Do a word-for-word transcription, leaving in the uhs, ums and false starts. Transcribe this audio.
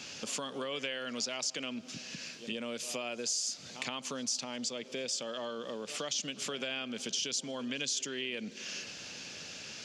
the front row there and was asking them, you know, if uh, this conference times like this are, are a refreshment for them, if it's just more ministry. And